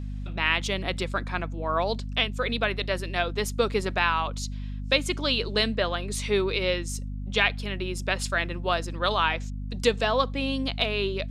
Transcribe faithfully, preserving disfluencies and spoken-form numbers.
imagine a different kind of world. And for anybody that doesn't know, this book is about basically Lynn Billings, who is Jack Kennedy's best friend and was in real life, developing a